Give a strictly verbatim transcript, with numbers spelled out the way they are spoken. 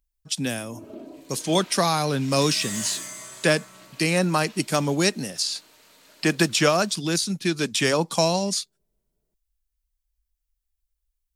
know before trial in motions that Dan might become a witness? Did the judge listen to the jail calls